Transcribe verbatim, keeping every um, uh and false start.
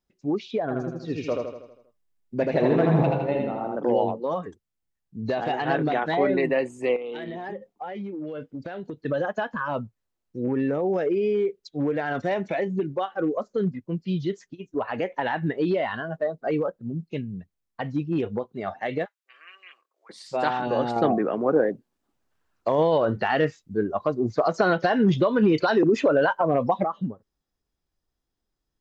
في وشي انا ما مسكتش الشرط، بكلمك بأمان على الرعب. والله ده فانا انا لما هرجع كل فاهم، ده ازاي؟ انا هل... ايوه فاهم، كنت بدات اتعب، واللي هو ايه، واللي انا فاهم في عز البحر، واصلا بيكون في جيت سكيز وحاجات العاب مائيه، يعني انا فاهم في اي وقت ممكن حد يجي يخبطني او حاجه. والسحب اصلا فا بيبقى مرعب. اه انت عارف بالاخص، اصلا انا فاهم مش ضامن يطلع لي قروش ولا لا، ما انا في بحر احمر.